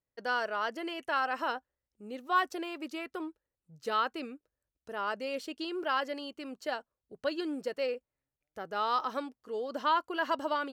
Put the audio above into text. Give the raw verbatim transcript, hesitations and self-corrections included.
यदा राजनेतारः निर्वाचने विजेतुं जातिं, प्रादेशिकीं राजनीतिं च उपयुञ्जते तदा अहं क्रोधाकुलः भवामि।